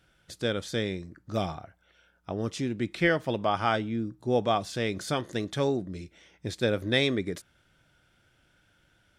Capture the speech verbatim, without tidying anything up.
instead of saying God. I want you to be careful about how you go about saying something told me instead of naming it.